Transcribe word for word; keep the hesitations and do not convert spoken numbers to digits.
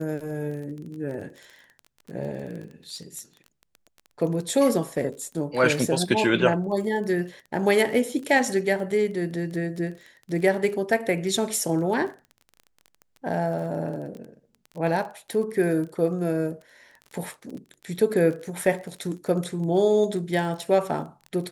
euh, euh, c'est- c'est comme autre chose en fait. Donc Ouais, je euh, c'est comprends ce que tu vraiment veux dire. un moyen de, un moyen efficace de garder, de, de, de, de, de garder contact avec des gens qui sont loin. Euh, voilà, plutôt que comme euh, pour plutôt que pour faire pour tout comme tout le monde ou bien tu vois, enfin d'autres